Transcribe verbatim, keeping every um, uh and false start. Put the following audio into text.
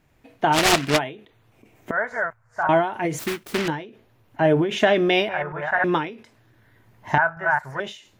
Tara Bright. Further, Tara, I see tonight. I wish I may, I wish I might have this wish